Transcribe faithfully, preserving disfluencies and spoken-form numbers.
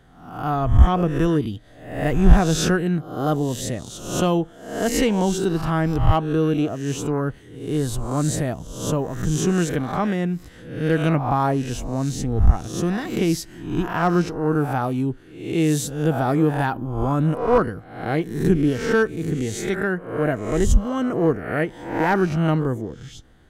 uh, probability that you have a certain level of sales. So let's say most of the time the probability of your store is one sale. So a consumer is going to come in, they're going to buy just one single product. So in that case, the average order value is the value of that one order, right? It could be a shirt, it could be a sticker, whatever, but it's one order, right? The average number of orders.